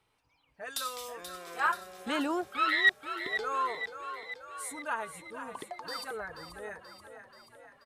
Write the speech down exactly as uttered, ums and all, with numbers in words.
Hello क्या ले लूं? हेलो सुन रहा है जी तू? नहीं चल रहा है घूमने?